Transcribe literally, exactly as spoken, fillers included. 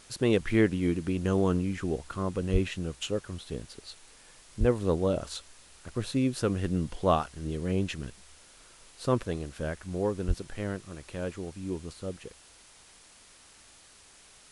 This may appear to you to be no unusual combination of circumstances. Nevertheless, I perceive some hidden plot in the arrangement. Something, in fact, more than is apparent on a casual view of the subject.